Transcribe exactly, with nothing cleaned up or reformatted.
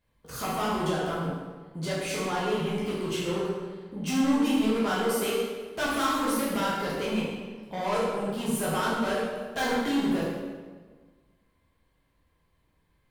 خفا ہو جاتا ہوں جب شمالی ہند کے کچھ لوگ جنوبی ہند والوں سے تفاخر سے بات کرتے ہیں اور ان کی زبان پر تنقید کرتے ہیں۔